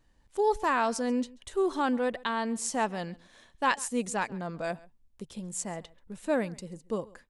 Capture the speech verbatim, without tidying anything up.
four thousand two hundred and seven. That's the exact number, the king said, referring to his book.